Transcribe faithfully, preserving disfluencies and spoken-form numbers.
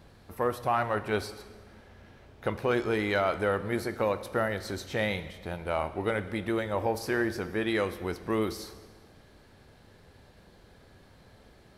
The first time are just completely, uh, their musical experience has changed, and uh, we're going to be doing a whole series of videos with Bruce.